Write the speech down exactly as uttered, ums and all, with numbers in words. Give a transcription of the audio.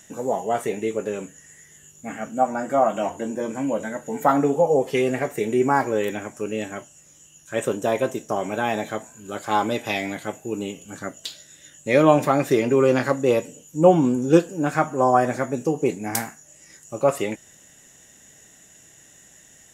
เขาบอกว่าเสียงดีกว่าเดิมนะครับนอกนั้นก็ดอกเดิมๆทั้งหมดนะครับผมฟังดูก็โอเคนะครับเสียงดีมากเลยนะครับตัวนี้นะครับใครสนใจก็ติดต่อมาได้นะครับราคาไม่แพงนะครับคู่นี้นะครับเดี๋ยวลองฟังเสียงดูเลยนะครับเบสนุ่มลึกนะครับลอยนะครับเป็นตู้ปิดนะฮะแล้วก็เสียง